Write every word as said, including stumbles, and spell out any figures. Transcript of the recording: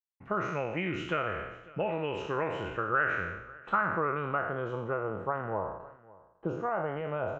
Personal view study. Multiple sclerosis progression. Time for a new mechanism-driven framework. Describing M S